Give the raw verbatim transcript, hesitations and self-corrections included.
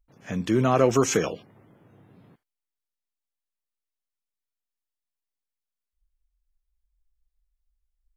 and do not overfill.